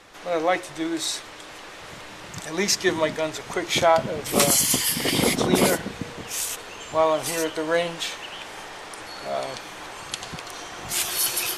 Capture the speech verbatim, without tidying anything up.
what I'd like to do is at least give my guns a quick shot of uh, cleaner while I'm here at the range. Uh,